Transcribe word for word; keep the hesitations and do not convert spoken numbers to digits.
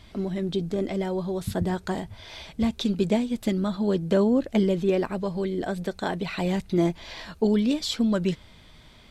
مهم جدا ألا وهو الصداقة. لكن بداية ما هو الدور الذي يلعبه الأصدقاء بحياتنا وليش هم بي